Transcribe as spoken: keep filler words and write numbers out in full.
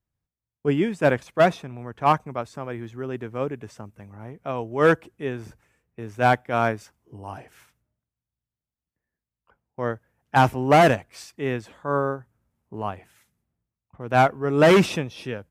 We use that expression when we're talking about somebody who's really devoted to something, right? Oh, work is, is that guy's life. Or athletics is her life. Or that relationship